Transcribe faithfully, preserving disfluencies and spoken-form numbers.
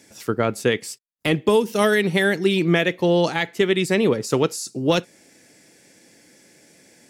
for God's sakes. And both are inherently medical activities anyway. So what's what?